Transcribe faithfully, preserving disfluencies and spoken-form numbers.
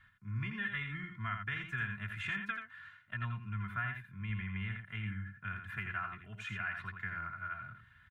Minder E U, maar beter en efficiënter. En dan nummer vijf, meer, meer, meer. E U, uh, de federale optie eigenlijk... Uh, uh,